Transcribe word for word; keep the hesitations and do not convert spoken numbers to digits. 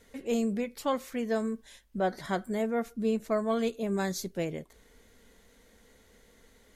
in virtual freedom but had never been formally emancipated.